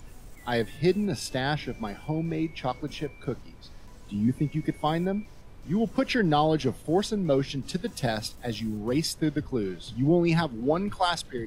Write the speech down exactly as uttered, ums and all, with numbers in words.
I have hidden a stash of my homemade chocolate chip cookies. Do you think you could find them? You will put your knowledge of force and motion to the test as you race through the clues. You only have one class period